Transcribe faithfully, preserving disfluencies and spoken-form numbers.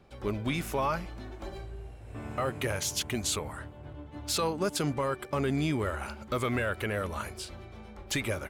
When we fly, our guests can soar. So let's embark on a new era of American Airlines together.